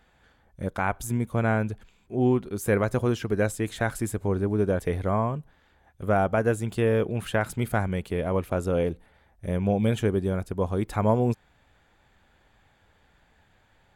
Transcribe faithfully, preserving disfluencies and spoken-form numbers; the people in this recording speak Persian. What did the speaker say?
قبض میکنند. او ثروت خودش رو به دست یک شخصی سپرده بوده در تهران و بعد از اینکه اون شخص میفهمه که ابوالفضائل مؤمن شده به دیانت بهایی، تمام اون